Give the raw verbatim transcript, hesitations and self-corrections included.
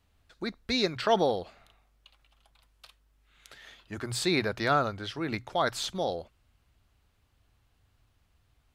We'd be in trouble. You can see that the island is really quite small.